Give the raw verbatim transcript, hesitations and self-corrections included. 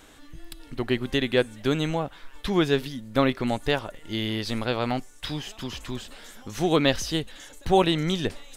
Donc écoutez les gars, donnez-moi tous vos avis dans les commentaires et j'aimerais vraiment tous, tous, tous vous remercier pour les mille